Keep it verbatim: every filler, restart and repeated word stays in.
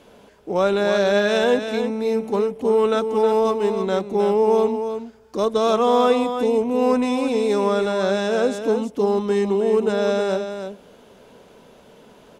ولكني قلت لكم إنكم قد رأيتموني ولستم تؤمنون.